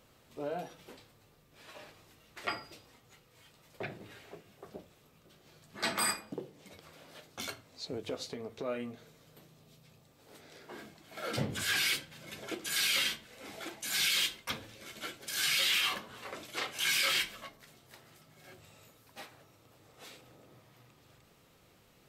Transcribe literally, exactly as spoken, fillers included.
there. So adjusting the plane.